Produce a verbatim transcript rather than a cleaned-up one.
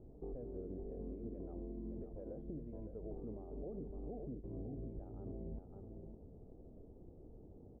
persönlich entgegengenommen. Bitte löschen Sie diese Rufnummer und rufen Sie nie wieder an.